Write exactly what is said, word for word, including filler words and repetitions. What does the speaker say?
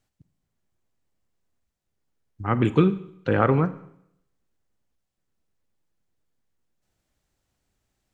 हाँ बिल्कुल, तैयार हूँ मैं।